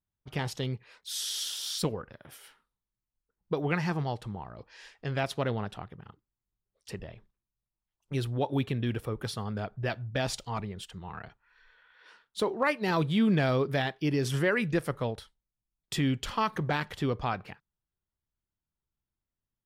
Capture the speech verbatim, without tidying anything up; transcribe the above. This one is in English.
podcasting, sort of. But we're going to have them all tomorrow. And that's what I want to talk about today, is what we can do to focus on that, that best audience tomorrow. So right now, you know that it is very difficult to talk back to a podcast.